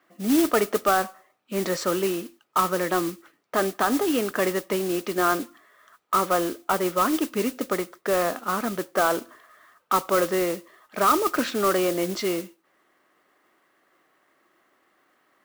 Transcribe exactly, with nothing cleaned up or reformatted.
நீயே படித்துப்பார் என்று சொல்லி அவளிடம் தன் தந்தையின் கடிதத்தை நீட்டினான். அவள் அதை வாங்கி பிரித்து படிக்க ஆரம்பித்தாள். அப்பொழுது ராமகிருஷ்ணனுடைய நெஞ்சு